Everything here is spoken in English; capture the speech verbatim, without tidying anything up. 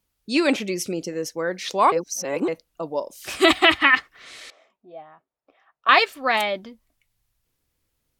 You introduced me to this word, schlossing with a wolf. Yeah. I've read